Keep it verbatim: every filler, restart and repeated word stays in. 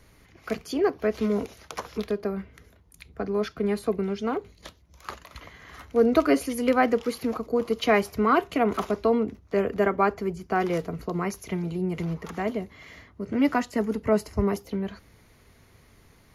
картинок, поэтому вот эта подложка не особо нужна. Вот, но только если заливать, допустим, какую-то часть маркером, а потом дорабатывать детали там фломастерами, линерами и так далее. Вот, но мне кажется, я буду просто фломастерами.